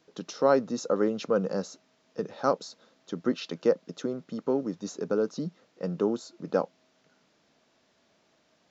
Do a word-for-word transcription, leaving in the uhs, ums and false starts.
to try this arrangement as it helps to bridge the gap between people with disability and those without.